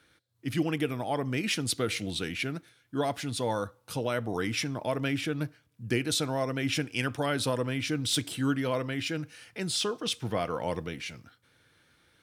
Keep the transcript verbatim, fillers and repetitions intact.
If you want to get an automation specialization, your options are collaboration automation, data center automation, enterprise automation, security automation, and service provider automation.